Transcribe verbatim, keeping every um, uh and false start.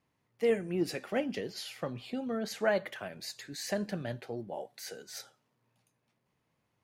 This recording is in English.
Their music ranges from humorous ragtimes to sentimental waltzes.